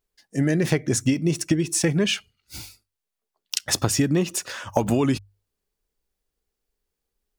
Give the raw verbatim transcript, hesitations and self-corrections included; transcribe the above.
Im Endeffekt, es geht nichts gewichtstechnisch. Es passiert nichts, obwohl ich